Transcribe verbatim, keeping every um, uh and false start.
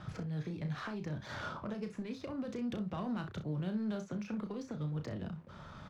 Raffinerie in Heide. Und da geht es nicht unbedingt um Baumarktdrohnen, das sind schon größere Modelle.